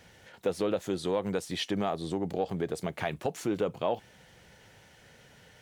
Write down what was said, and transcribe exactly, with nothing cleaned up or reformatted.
Das soll dafür sorgen, dass die Stimme also so gebrochen wird, dass man keinen Popfilter braucht.